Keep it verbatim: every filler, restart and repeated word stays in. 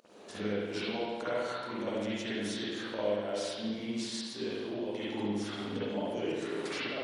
w żłobkach kluba dziecięcych oraz miejsc u opiekunów domowych.